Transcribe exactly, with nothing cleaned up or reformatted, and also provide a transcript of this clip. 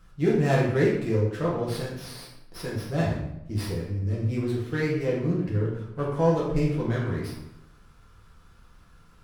You've had a great deal of trouble since since then, he said, and then he was afraid he had wounded her or called up painful memories.